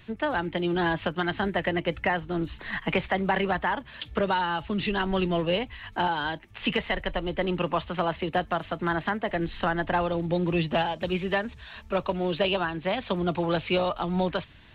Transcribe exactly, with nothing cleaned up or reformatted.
Vam tenir una Setmana Santa que en aquest cas doncs, aquest any va arribar tard, però va funcionar molt i molt bé. Uh, sí que és cert que també tenim propostes a la ciutat per Setmana Santa que ens van atraure un bon gruix de, de visitants, però com us deia abans, eh, som una població amb moltes